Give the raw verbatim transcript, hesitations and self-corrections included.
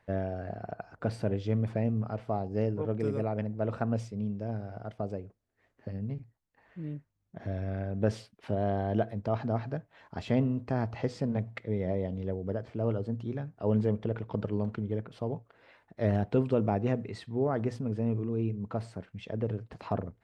اكسر الجيم، فاهم، ارفع زي الراجل بالظبط اللي ده. بيلعب هناك بقاله خمس سنين ده، ارفع زيه، فاهمني. مم. آه بس فلا، انت واحده واحده، عشان انت هتحس انك يعني لو بدات في الاول اوزان تقيله، اولا زي ما قلت لك لا قدر الله ممكن يجيلك اصابه. آه هتفضل بعديها باسبوع جسمك زي ما بيقولوا ايه، مكسر، مش قادر تتحرك.